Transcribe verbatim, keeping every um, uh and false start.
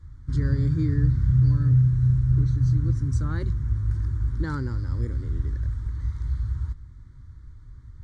area here, or we should see what's inside. No, no, no, we don't need to do that.